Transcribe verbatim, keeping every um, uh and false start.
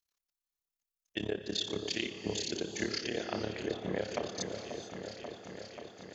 In der Diskothek musste der Türsteher Annegret mehrfach